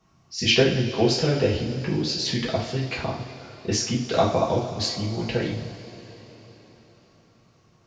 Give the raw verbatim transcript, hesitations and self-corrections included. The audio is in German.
Sie stellen den Großteil der Hindus Südafrika, es gibt aber auch Muslime unter ihnen.